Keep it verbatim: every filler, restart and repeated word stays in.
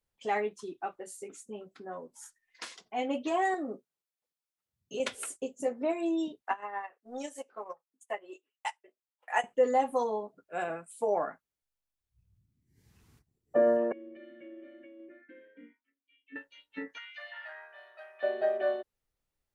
clarity of the sixteenth notes. And again, it's it's a very uh, musical study at, at the level uh, four.